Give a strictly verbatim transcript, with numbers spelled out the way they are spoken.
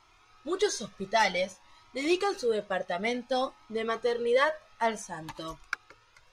Muchos hospitales dedican su departamento de maternidad al santo.